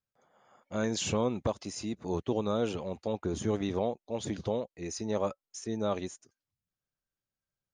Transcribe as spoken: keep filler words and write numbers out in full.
Heinz Schon participe au tournage en tant que survivant, consultant et scénariste.